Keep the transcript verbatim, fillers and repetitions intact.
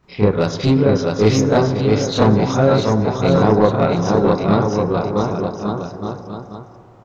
que las fibras estas son mojadas en agua para agua más